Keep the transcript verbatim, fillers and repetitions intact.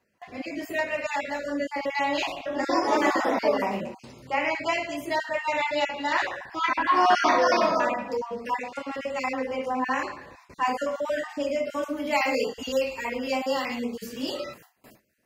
म्हणजे दुसरा प्रकार आपला कोणता झालेला आहे नमुना झालेला आहे. त्यानंतर तिसरा प्रकार आहे आपला काटकोन. काटकोनमध्ये काय होते पहा, हा जो कोण हे जे दोन भुजा आहे ती एक आडवी आहे आणि दुसरी